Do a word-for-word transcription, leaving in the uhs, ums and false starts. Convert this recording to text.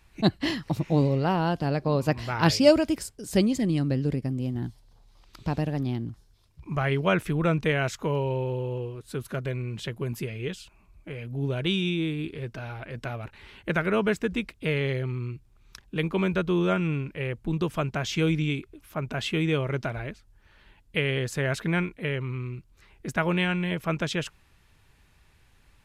Odola, talako, zak. Asi aurretik zein izan ion beldurrik handiena, paper gainean? Ba, igual figurante asko zeuzkaten sekuentziai, ez? E, gudari eta eta bar. Eta gero bestetik, e, lehen komentatu dudan e, puntu fantasioide, fantasioide horretara, ez? E, ze azkenean, e, ez dagoenean e, fantasias